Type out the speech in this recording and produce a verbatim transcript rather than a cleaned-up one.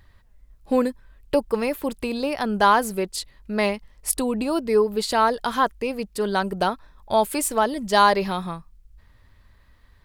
ਹੁਣ ਢੁਕਵੇਂ ਫੁਰਤੀਲੇ ਅੰਦਾਜ਼ ਵਿਚ ਮੈਂ ਸਟੂਡੀਓ ਦਿਓ ਵਿਸ਼ਾਲ ਅਹਾਤੇ ਵਿਚੋਂ ਲੰਘਦਾ ਆਫ਼ਿਸ ਵਲ ਜਾ ਰਿਹਾ ਹਾਂ.